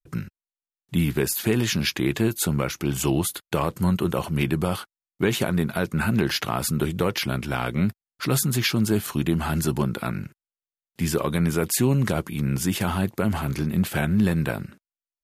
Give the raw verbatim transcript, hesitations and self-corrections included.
Die westfälischen Städte, zum Beispiel Soest, Dortmund und auch Medebach, welche an den alten Handelsstraßen durch Deutschland lagen, schlossen sich schon sehr früh dem Hansebund an. Diese Organisation gab ihnen Sicherheit beim Handeln in fernen Ländern.